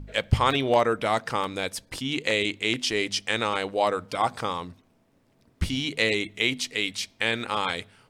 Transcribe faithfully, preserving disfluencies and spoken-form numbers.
at Pahhni Water dot com. That's P A H H N I water dot com. P A H H N I